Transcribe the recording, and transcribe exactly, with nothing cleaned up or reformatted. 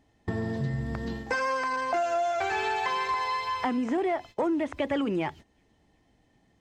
Emissora Ondes Catalunya.